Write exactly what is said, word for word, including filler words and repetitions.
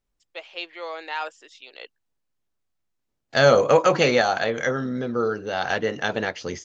behavioral analysis unit. Oh, oh, okay, yeah, I, I remember that. I didn't, I haven't actually